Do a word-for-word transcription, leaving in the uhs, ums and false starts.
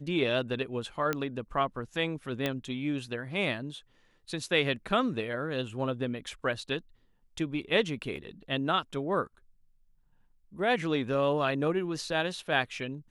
idea that it was hardly the proper thing for them to use their hands, since they had come there, as one of them expressed it, to be educated and not to work. Gradually, though, I noted with satisfaction